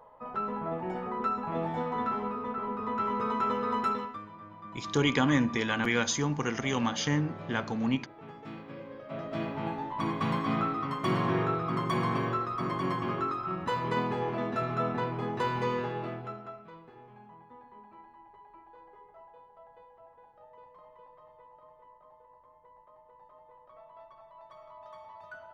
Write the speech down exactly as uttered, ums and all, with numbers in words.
Históricamente, la navegación por el río Mayenne la comunica